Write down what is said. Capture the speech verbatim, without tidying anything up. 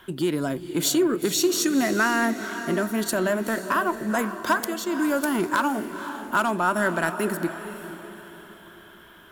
Get it, like if she if she's shooting at nine and don't finish till eleven thirty, I don't like pop your shit, do your thing. I don't I don't bother her, but I think it's because